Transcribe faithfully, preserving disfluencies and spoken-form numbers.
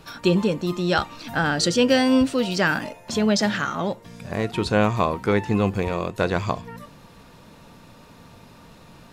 点点滴滴哦。呃，首先跟副局长先问声好。哎，主持人好，各位听众朋友大家好。